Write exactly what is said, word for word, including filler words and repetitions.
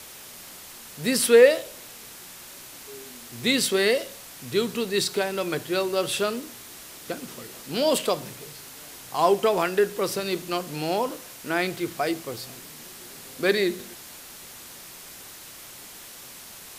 This way, this way, due to this kind of material darshan, can fall down. Most of the cases. Out of one hundred percent, if not more, ninety-five percent. Very